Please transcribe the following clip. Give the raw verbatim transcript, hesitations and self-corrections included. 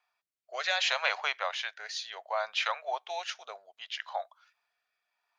国家审委会表示，德系有关全国多处的舞弊指控